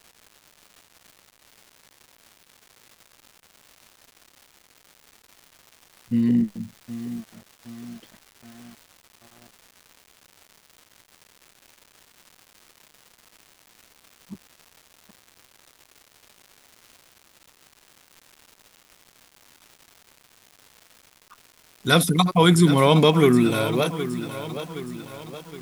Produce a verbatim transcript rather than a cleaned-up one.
مم. لا بصراحة ويجز ومروان بابلو ال- الوقت